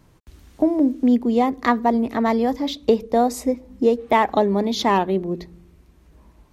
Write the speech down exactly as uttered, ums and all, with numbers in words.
او میگوید اولین عملیاتش احداث یک در آلمان شرقی بود.